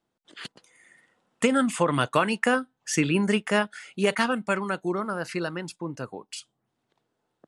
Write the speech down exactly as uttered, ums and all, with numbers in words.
Tenen forma cònica, cilíndrica i acaben per una corona de filaments punteguts.